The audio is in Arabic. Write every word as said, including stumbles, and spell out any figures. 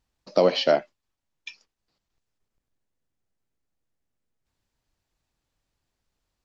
خطة وحشة يعني.